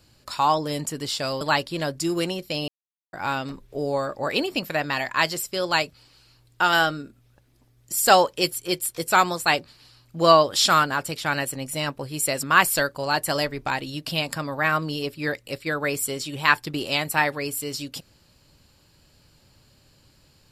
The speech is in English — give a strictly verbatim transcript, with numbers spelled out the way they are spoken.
call into the show, like, you know, do anything um, or or anything for that matter. I just feel like um, so it's it's it's almost like, well, Sean, I'll take Sean as an example. He says, my circle, I tell everybody, you can't come around me if you're if you're racist. You have to be anti-racist. You can't.